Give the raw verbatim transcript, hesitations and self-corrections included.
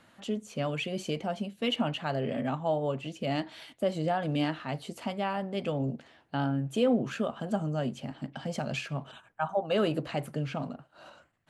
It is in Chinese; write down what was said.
之前我是一个协调性非常差的人，然后我之前在学校里面还去参加那种嗯街舞社，很早很早以前，很很小的时候，然后没有一个拍子跟上的。